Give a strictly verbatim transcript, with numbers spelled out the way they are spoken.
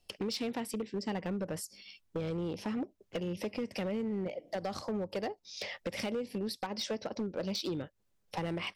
مش هينفع اسيب الفلوس على جنب بس، يعني فاهمه الفكره كمان ان التضخم وكده بتخلي الفلوس بعد شويه وقت ما بيبقالهاش قيمه، فانا محتاجه